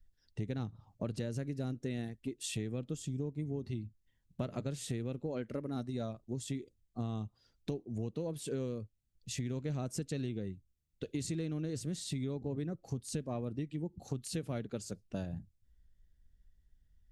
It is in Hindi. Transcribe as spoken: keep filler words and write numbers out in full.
ठीक है ना। और जैसा कि जानते हैं कि शेवर तो शीरो की वो थी, पर अगर शेवर को अल्टर बना दिया वो शी आ, तो वो तो अब श- शीरो के हाथ से चली गई। तो इसीलिए इन्होंने इसमें शीरो को भी ना खुद से पावर दी कि वो खुद से फाइट कर सकता है।